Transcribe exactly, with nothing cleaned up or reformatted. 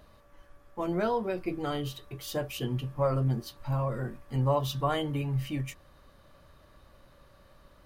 One well-recognized exception to Parliament's power involves binding future